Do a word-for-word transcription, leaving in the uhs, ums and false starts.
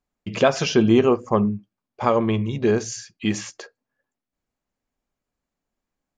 Die klassische Lehre von Parmenides ist